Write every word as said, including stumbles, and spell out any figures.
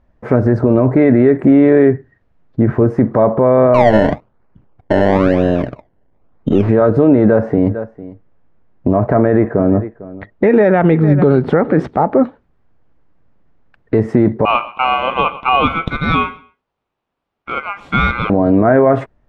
Francisco não queria que, que fosse Papa é, dos Estados Unidos, assim, assim norte-americano. Ele era amigo de Donald Trump, esse Papa? Esse Papa. Mano, mas eu acho